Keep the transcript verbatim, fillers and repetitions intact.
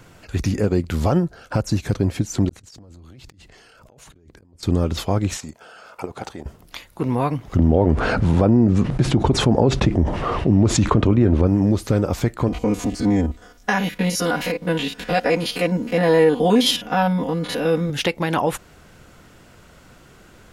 richtig erregt. Wann hat sich Katrin Fitz zum letzten Mal so richtig aufgeregt, emotional? Das frage ich Sie. Hallo Katrin. Guten Morgen. Guten Morgen. Wann bist du kurz vorm Austicken und musst dich kontrollieren? Wann muss deine Affektkontrolle funktionieren? Ach, ich bin nicht so ein Affektmensch. Ich bleibe eigentlich gen- generell ruhig ähm, und ähm, stecke meine Aufgaben